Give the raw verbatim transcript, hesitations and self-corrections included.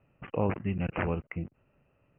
of the networking.